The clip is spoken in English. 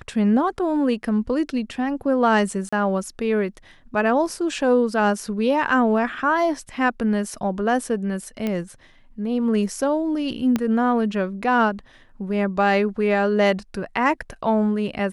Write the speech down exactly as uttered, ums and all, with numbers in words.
doctrine not only completely tranquilizes our spirit, but also shows us where our highest happiness or blessedness is, namely solely in the knowledge of God, whereby we are led to act only as